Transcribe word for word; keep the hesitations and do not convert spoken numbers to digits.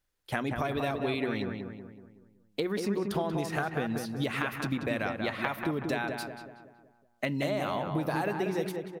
Can we play without Wiedering? Every single time this happens, you have to be better. You have to adapt. And now, we've added these extra